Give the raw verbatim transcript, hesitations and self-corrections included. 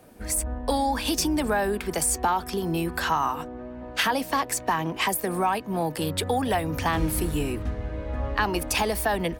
Or hitting the road with a sparkly new car. Halifax Bank has the right mortgage or loan plan for you. And with telephone and